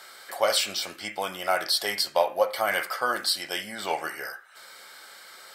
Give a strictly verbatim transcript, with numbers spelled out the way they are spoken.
questions from people in the United States about what kind of currency they use over here.